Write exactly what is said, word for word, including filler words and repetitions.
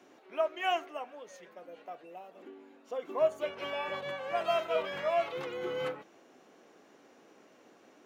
Lo mío es la música de tablado. Soy José Claro de la Reunión.